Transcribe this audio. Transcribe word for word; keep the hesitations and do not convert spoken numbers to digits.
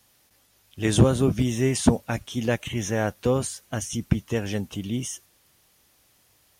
Les oiseaux visés sont Aquila chrysaetos, Accipiter gentilis.